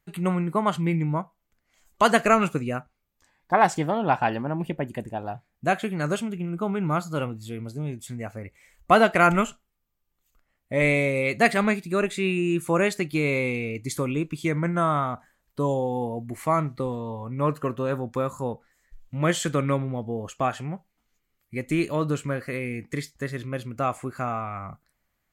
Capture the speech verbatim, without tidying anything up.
Το κοινωνικό μας μήνυμα. Πάντα Κράνος, παιδιά. Καλά, σχεδόν όλα χάλια. Εμένα μου είχε πάει και κάτι καλά. Εντάξει, όχι, να δώσουμε το κοινωνικό μήνυμα. Άστα τώρα με τη ζωή μας, δεν τους ενδιαφέρει. Πάντα Κράνος. Ε, εντάξει, άμα έχετε και όρεξη, φορέστε και τη στολή. Π.χ. εμένα το μπουφάν, το Nordcore, το Evo που έχω, μου έσωσε τον νόμο μου από σπάσιμο. Γιατί όντως με ε, τρεις τέσσερις μέρες μετά, αφού είχα